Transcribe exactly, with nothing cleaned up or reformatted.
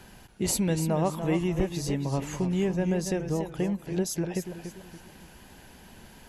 Isem-nneɣ aqbayli d afzim ɣef unyir d amaziɣ d urqim fell-as lḥifظ.